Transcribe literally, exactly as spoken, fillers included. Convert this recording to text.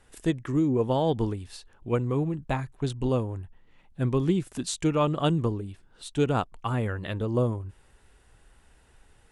That grew of all beliefs, one moment back was blown, and belief that stood on unbelief stood up iron and alone.